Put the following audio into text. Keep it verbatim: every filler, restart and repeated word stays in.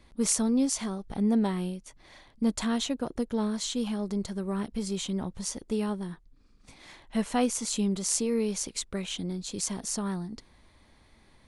With Sonia's help and the maid's, Natasha got the glass she held into the right position opposite the other. Her face assumed a serious expression and she sat silent.